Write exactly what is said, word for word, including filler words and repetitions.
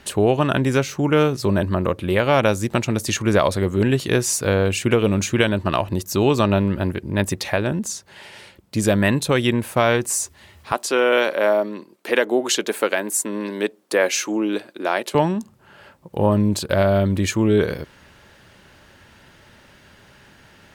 Tutoren an dieser Schule, so nennt man dort Lehrer. Da sieht man schon, dass die Schule sehr außergewöhnlich ist. Äh, Schülerinnen und Schüler nennt man auch nicht so, sondern man nennt sie Talents. Dieser Mentor jedenfalls hatte ähm, pädagogische Differenzen mit der Schulleitung und ähm, die Schul